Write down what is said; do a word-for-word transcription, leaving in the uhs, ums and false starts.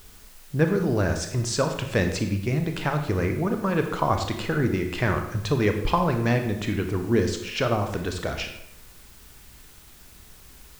Nevertheless, in self-defense he began to calculate what it might have cost to carry the account until the appalling magnitude of the risk shut off the discussion.